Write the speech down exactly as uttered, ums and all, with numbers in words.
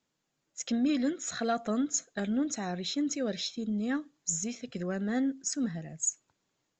Ttkemmilent ssexlaḍent, rnu ttɛerrikent i urekti-nni zzit akked waman s umehraz.